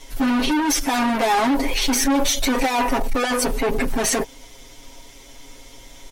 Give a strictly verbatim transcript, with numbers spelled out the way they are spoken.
When he was found out, he switched to that of philosophy professor.